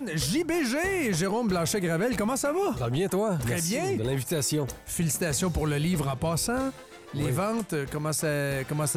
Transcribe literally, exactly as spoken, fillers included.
J B G, Jérôme Blanchet-Gravel, comment ça va? Ça va bien, toi? Très Merci bien. de l'invitation. Félicitations pour le livre en passant. Les oui. ventes, comment ça, comment ça